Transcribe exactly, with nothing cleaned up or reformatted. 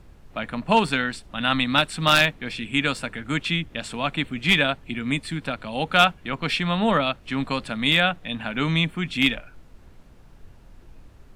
By composers, Manami Matsumae, Yoshihiro Sakaguchi, Yasuaki Fujita, Hiromitsu Takaoka, Yoko Shimomura, Junko Tamiya, and Harumi Fujita.